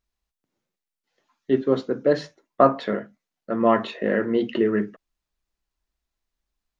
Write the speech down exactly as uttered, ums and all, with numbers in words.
"It was the best butter," the March Hare meekly replied.